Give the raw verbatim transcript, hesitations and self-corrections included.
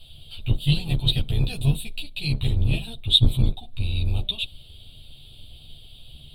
Το χίλια εννιακόσια πέντε δόθηκε και η πρεμιέρα του συμφωνικού ποίηματος